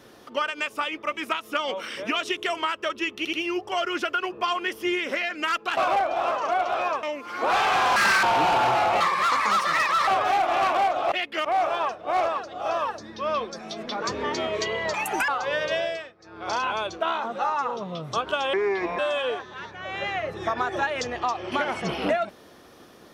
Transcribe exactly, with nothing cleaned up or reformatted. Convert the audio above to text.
Agora nessa improvisação. Okay. E hoje que eu mato é o Diguinho, o Coruja dando um pau nesse Renato. Pegão. Mata ele. Pra matar ele, né? Ó, mas eu...